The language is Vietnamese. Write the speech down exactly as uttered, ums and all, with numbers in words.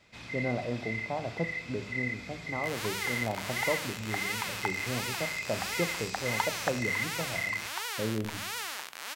Cho nên là em cũng khá là thích được nghe người khác nói về việc em làm không tốt điều gì để em cải thiện theo một cái cách cần chất, theo một cách xây dựng nhất có thể. Tại vì